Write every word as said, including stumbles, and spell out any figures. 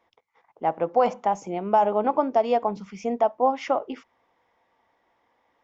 La propuesta, sin embargo, no contaría con suficiente apoyo y